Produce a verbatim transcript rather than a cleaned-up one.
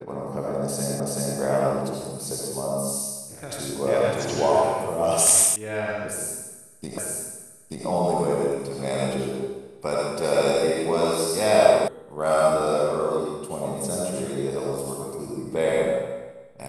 when I'm kind of in the same, the same ground, just from six months to, uh, yeah. to walk across. Yeah. It's the only way to manage it. But uh, it was, yeah, around the early twentieth century, the hills were completely bare.